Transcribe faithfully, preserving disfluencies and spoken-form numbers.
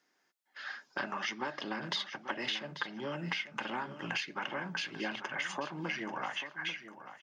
En els Badlands apareixen canyons, rambles i barrancs i altres formes geològiques.